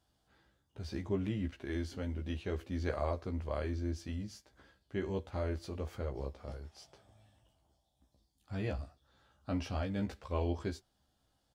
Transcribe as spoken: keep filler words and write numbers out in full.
Das Ego liebt es, wenn du dich auf diese Art und Weise siehst, beurteilst oder verurteilst. Ah ja, anscheinend braucht es